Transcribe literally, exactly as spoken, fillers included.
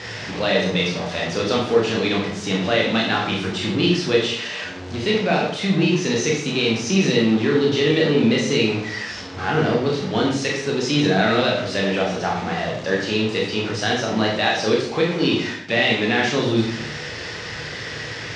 play as a baseball fan. So it's unfortunate we don't get to see him play. It might not be for two weeks, which, you think about two weeks in a sixty game season, you're legitimately missing, I don't know, what's one-sixth of a season? I don't know that percentage off the top of my head. thirteen, fifteen percent, something like that. So it's quickly, bang, the Nationals lose